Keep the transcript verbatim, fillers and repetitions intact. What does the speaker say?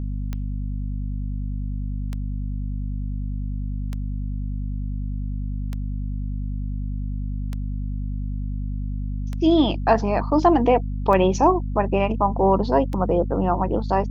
Sí, o sea, justamente por eso, porque era el concurso y como te digo que a mi mamá le gustaba